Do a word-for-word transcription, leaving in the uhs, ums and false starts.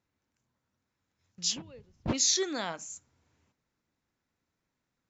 джой рассмеши нас